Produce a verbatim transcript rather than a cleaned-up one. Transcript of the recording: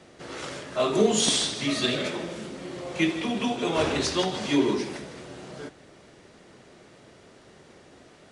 Alguns dizem que tudo é uma questão biológica.